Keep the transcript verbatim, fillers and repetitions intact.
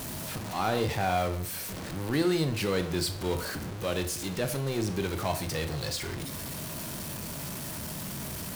I have really enjoyed this book, but it's, it definitely is a bit of a coffee table mystery.